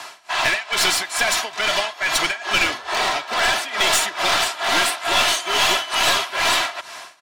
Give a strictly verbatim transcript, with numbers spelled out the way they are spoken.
And that was a successful bit of offense with that maneuver.